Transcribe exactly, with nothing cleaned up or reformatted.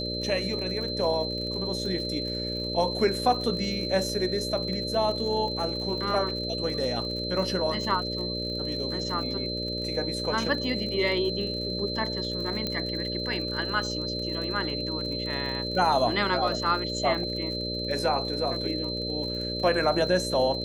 Cioè io praticamente ho, come posso dirti, ho quel fatto di essere destabilizzato al contrario ah. della tua idea, però ce l'ho anche. Esatto. Capito? Quindi esatto. Ti capisco. Ma infatti io ti direi di buttarti assolutamente, anche perché poi al massimo se ti trovi male ritorni, cioè brava, non è una brava, cosa per brava. sempre. Esatto, esatto. Io, poi nella mia testa ho